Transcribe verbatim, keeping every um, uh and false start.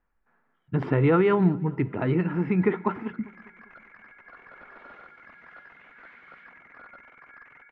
¿En serio había un multiplayer en Assassin's Creed cuatro?